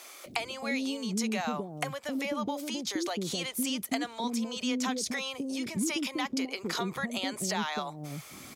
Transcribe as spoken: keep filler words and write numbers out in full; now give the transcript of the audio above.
Anywhere you need to go. And with available features like heated seats and a multimedia touchscreen, you can stay connected in comfort and style.